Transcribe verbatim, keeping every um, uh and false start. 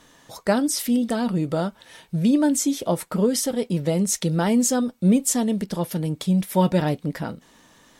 auch ganz viel darüber, wie man sich auf größere Events gemeinsam mit seinem betroffenen Kind vorbereiten kann.